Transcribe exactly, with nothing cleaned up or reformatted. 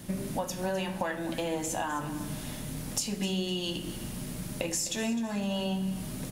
What's really important is um, to be extremely